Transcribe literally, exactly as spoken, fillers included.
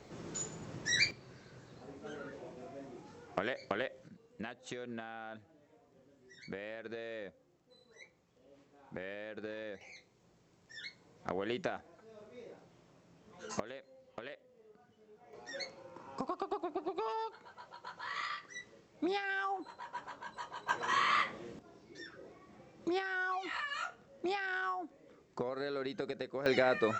Ole, ole. Nacional. Verde. Verde. Abuelita. Ole, ole. Miau. Miau. Miau. Corre, lorito, que te coge el gato.